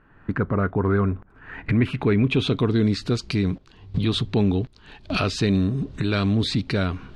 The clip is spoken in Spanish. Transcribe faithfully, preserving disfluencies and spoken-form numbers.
para acordeón. En México hay muchos acordeonistas que, yo supongo, hacen la música